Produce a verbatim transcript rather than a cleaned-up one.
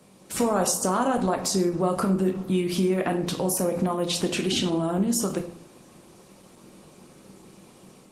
Before I start, I'd like to welcome the, you here and also acknowledge the traditional owners of the